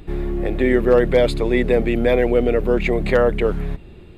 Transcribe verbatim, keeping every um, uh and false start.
and do your very best to lead them, be men and women of virtue and character.